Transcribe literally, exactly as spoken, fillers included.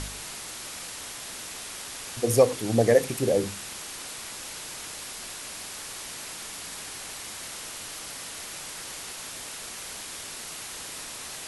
بالظبط، ومجالات كتير قوي.